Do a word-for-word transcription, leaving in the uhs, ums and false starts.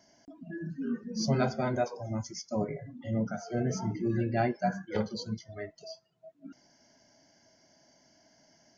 Son las bandas con más historia, en ocasiones incluyen gaitas y otros instrumentos.